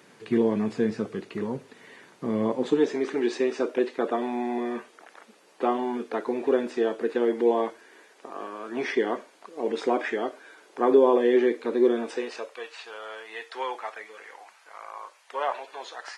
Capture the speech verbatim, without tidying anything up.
kilogramov na sedemdesiatpäť kilogramov. Osobne si myslím, že sedemdesiatpäť tam, tam tá konkurencia pre teba by bola nižšia alebo slabšia. Pravdou ale je, že kategória na sedemdesiatpäť je tvojou kategóriou. Tvoja hmotnosť, ak si